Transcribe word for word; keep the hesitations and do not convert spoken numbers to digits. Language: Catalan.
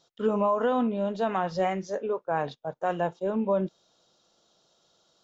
Promou reunions amb els ens locals per tal de fer un bon